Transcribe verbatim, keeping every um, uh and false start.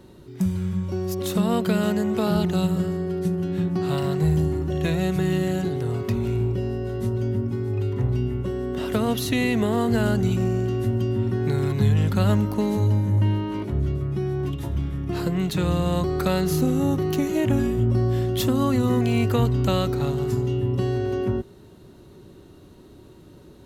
스쳐가는 바람 하늘의 멜로디 말없이 멍하니 눈을 감고 한적한 숲길을 조용히 걷다가